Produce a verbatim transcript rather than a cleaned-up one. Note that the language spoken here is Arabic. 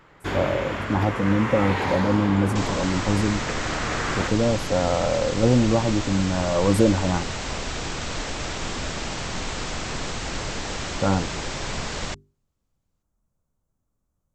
في ناحية إن أنت تبقى دايما لازم تبقى منتظم وكده، فلازم الواحد يكون وازنها يعني. فعلا.